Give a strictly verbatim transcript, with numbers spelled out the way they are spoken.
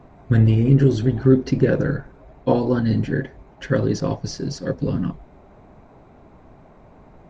When the Angels regroup together, all uninjured, Charlie's offices are blown up.